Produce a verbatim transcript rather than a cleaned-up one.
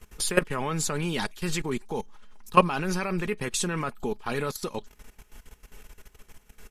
바이러스의 병원성이 약해지고 있고 더 많은 사람들이 백신을 맞고 바이러스 억